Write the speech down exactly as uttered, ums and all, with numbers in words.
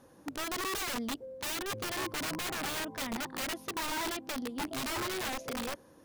கோவிந்தவள்ளி பார்வைத்திறன் குறைபாடு உடையோருக்கான அரசு மேல்நிலைப் பள்ளியின் இடைநிலை ஆசிரியர்